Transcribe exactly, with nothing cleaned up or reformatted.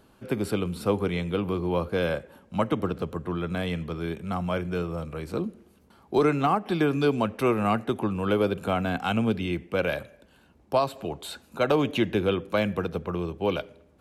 இடத்துக்கு செல்லும் சௌகரியங்கள் வெகுவாக மட்டுப்படுத்தப்பட்டுள்ளன என்பது நாம் அறிந்ததுதான் ரைசல். ஒரு நாட்டிலிருந்து மற்றொரு நாட்டுக்குள் நுழைவதற்கான அனுமதியை பெற பாஸ்போர்ட்ஸ் கடவுச்சீட்டுகள் பயன்படுத்தப்படுவது போல